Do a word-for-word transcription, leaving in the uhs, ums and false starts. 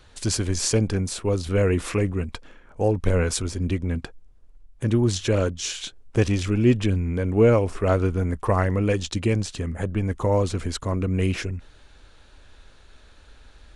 The justice of his sentence was very flagrant. All Paris was indignant, and it was judged that his religion and wealth, rather than the crime alleged against him, had been the cause of his condemnation.